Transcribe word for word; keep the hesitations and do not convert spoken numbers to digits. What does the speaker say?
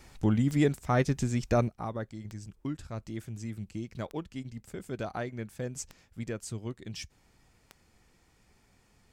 Bolivien fightete sich dann aber gegen diesen ultra-defensiven Gegner und gegen die Pfiffe der eigenen Fans wieder zurück ins Spiel.